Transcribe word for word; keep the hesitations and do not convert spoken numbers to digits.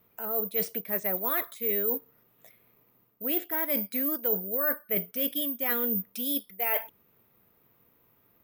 oh, just because I want to. We've got to do the work, the digging down deep, that